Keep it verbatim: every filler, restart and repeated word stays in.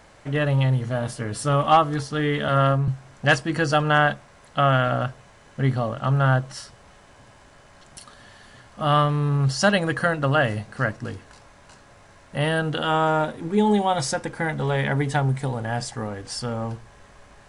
getting any faster. So obviously um, that's because I'm not uh, what do you call it I'm not um, setting the current delay correctly, and uh, we only want to set the current delay every time we kill an asteroid. So